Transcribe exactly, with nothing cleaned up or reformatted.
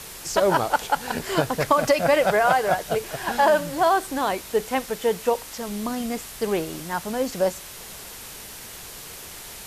so much. I can't take credit for it either, actually. Um, last night, the temperature dropped to minus three. Now, for most of us,